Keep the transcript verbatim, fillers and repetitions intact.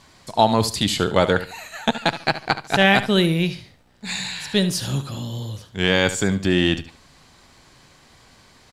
It's almost t-shirt weather. Exactly. It's been so cold. Yes, indeed.